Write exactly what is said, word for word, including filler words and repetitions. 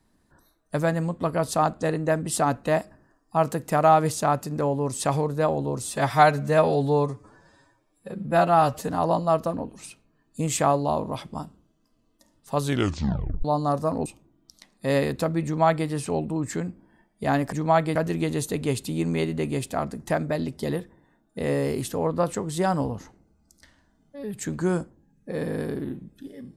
Efendim mutlaka saatlerinden bir saatte artık teravih saatinde olur, sahurda olur, seherde olur. Beraatini alanlardan oluruz. İnşallahurrahman. Faziletli olanlardan olur. Ee, tabii Cuma gecesi olduğu için, yani Cuma gecesi, Kadir gecesi de geçti, yirmi yedi de geçti, artık tembellik gelir. Ee, işte orada çok ziyan olur. Ee, çünkü e,